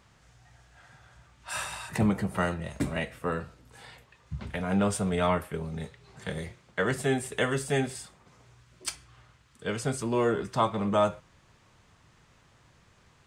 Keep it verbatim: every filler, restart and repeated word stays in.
Come and confirm that, right? For, and I know some of y'all are feeling it, okay? Ever since, ever since, ever since the Lord is talking about